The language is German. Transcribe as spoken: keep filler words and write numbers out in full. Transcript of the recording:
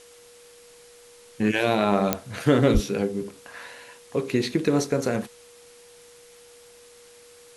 Ja, sehr gut. Okay, ich gebe dir was ganz einfach.